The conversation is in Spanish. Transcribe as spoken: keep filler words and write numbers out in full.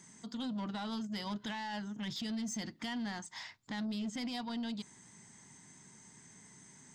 otros bordados de otras regiones cercanas. También sería bueno